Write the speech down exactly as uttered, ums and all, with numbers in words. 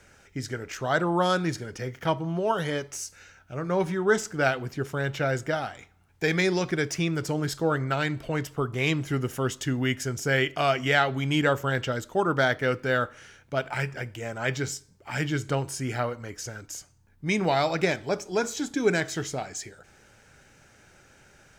He's going to try to run. He's going to take a couple more hits. I don't know if you risk that with your franchise guy. They may look at a team that's only scoring nine points per game through the first two weeks and say, uh, yeah, we need our franchise quarterback out there. But I, again, I just, I just don't see how it makes sense. Meanwhile, again, let's, let's just do an exercise here.